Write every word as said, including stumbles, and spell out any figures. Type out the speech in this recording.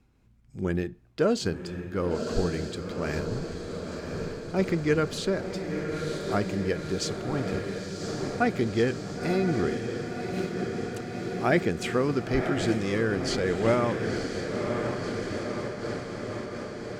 When it doesn't go according to plan, I can get upset. I can get disappointed. I can get angry. I can throw the papers in the air and say, well,